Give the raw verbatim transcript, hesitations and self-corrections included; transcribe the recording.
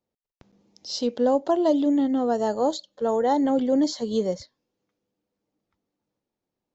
Si plou per la lluna nova d'agost, plourà nou llunes seguides.